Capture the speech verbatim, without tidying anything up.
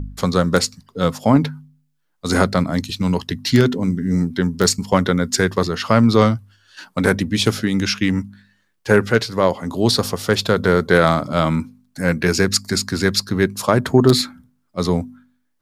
von seinem besten äh, Freund. Also er hat dann eigentlich nur noch diktiert und ihm, dem besten Freund dann erzählt, was er schreiben soll. Und er hat die Bücher für ihn geschrieben. Terry Pratchett war auch ein großer Verfechter der, der, ähm, der, der, selbst, des selbstgewählten Freitodes. Also